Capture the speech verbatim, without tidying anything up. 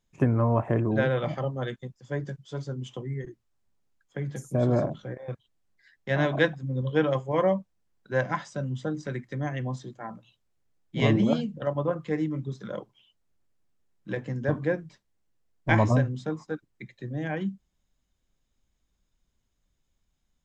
ان هو لا حلو. لا لا، حرام عليك، انت فايتك مسلسل مش طبيعي، فايتك مسلسل السابع. خيال. يعني انا آه، بجد من غير افوره، ده احسن مسلسل اجتماعي مصري اتعمل. والله. يليه رمضان كريم الجزء الاول، لكن ده بجد احسن رمضان. مسلسل اجتماعي.